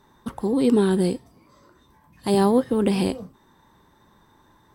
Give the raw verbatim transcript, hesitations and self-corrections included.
markuu u imaaday ayaa wuxuu dhahay